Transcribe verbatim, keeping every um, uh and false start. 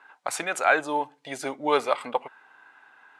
Was sind jetzt also diese Ursachen?